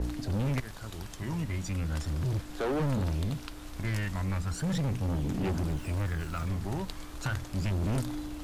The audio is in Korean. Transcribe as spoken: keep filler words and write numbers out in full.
전용기를 타고 조용히 베이징에 가서 자, 오원님을 만나서 승식이 얘기를 대화를 나누고 자, 이제 우리